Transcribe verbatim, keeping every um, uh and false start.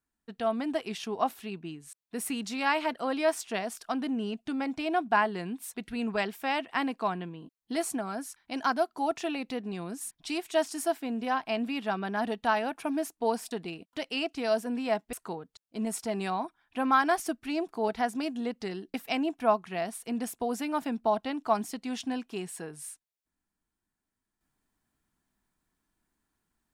determine the issue of freebies. The C G I had earlier stressed on the need to maintain a balance between welfare and economy. Listeners, in other court-related news, Chief Justice of India N V Ramana retired from his post today after eight years in the Apex Court. In his tenure, Ramana's Supreme Court has made little, if any, progress in disposing of important constitutional cases.